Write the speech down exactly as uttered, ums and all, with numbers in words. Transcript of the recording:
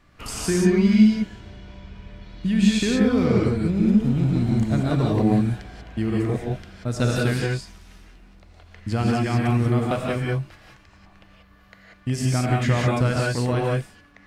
Silly. You should. Mm-hmm. Another one. Beautiful. Let's head upstairs. John is young enough, I feel. He's gonna be traumatized for life.